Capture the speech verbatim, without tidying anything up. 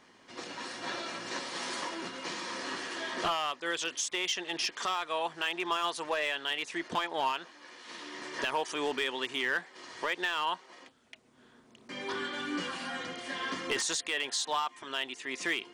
Uh, there's a station in Chicago, ninety miles away on ninety-three point one, that hopefully we'll be able to hear. Right now, it's just getting slop from ninety-three point three.